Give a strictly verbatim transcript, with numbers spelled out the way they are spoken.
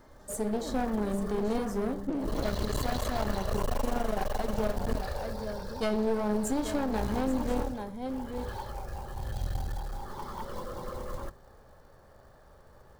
Silisha mwendelezo ya kisasa wa matokeo ya ajabu yaliyoanzishwa na Henry na Henry